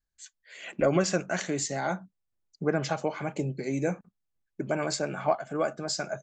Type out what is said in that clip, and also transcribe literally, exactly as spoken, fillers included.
لو مثلا اخر ساعه وانا مش عارف اروح اماكن بعيده، يبقى انا مثلا هوقف الوقت مثلا